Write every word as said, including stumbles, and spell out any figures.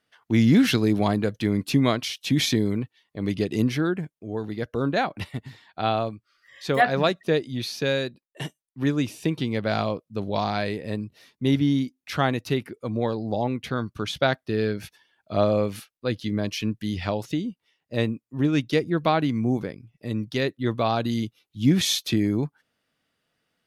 we usually wind up doing too much too soon, and we get injured or we get burned out. um, so Definitely. I like that you said really thinking about the why and maybe trying to take a more long-term perspective of, like you mentioned, be healthy and really get your body moving and get your body used to